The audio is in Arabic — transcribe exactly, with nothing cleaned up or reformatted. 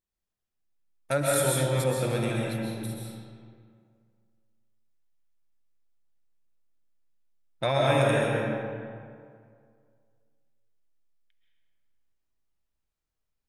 ألف وتسعمية وتسعة وتمانين مظبوط. اه ايوه ايوه.